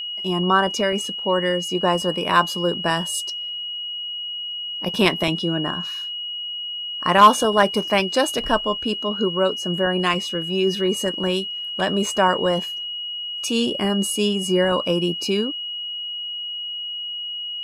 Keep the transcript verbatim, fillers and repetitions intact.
and monetary supporters. You guys are the absolute best. I can't thank you enough. I'd also like to thank just a couple people who wrote some very nice reviews recently. Let me start with T M C zero eight two,